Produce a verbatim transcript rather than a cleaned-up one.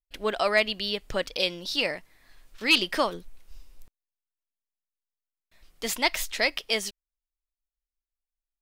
would already be put in here. Really cool. This next trick is